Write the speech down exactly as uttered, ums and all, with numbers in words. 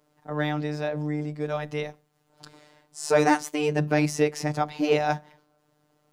around is a really good idea. So that's the, the basic setup here.